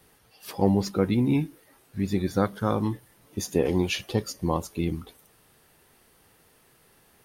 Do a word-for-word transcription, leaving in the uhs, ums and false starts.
Frau Muscardini, wie Sie gesagt haben, ist der englische Text maßgebend.